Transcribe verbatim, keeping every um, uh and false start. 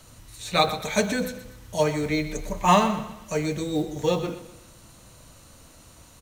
Salatul Tahajjud, or you read the Quran, or you do verbal